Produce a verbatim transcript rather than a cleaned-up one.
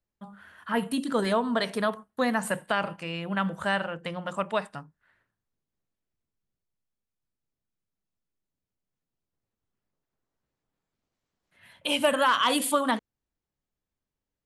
Ay, típico de hombres que no pueden aceptar que una mujer tenga un mejor puesto. Es verdad, ahí fue una